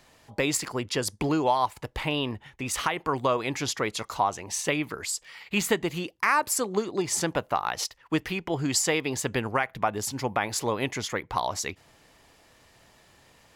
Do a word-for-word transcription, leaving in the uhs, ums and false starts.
basically just blew off the pain these hyper low interest rates are causing savers. He said that he absolutely sympathized with people whose savings have been wrecked by the central bank's low interest rate policy.